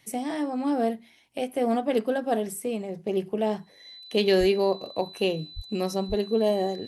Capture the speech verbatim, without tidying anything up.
Dicen, "Ay, vamos a ver este, una película para el cine", películas que yo digo, ok, no son películas